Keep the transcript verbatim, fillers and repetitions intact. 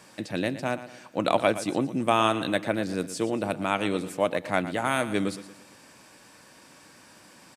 ein Talent hat. Und auch als sie unten waren in der Kanalisation, da hat Mario sofort erkannt, ja, wir müssen